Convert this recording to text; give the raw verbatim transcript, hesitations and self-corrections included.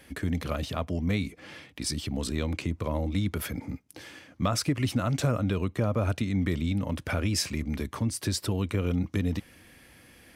Königreich Abu Mey, die sich im Museum Quai Branly befinden. Maßgeblichen Anteil an der Rückgabe hat die in Berlin und Paris lebende Kunsthistorikerin Benedikte